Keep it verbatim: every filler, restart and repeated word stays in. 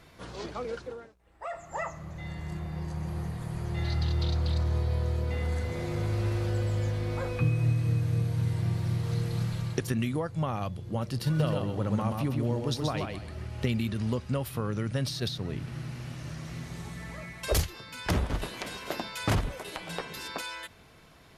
Tony, let's get around. If the New York mob wanted to know what a mafia war was like, they needed to look no further than Sicily.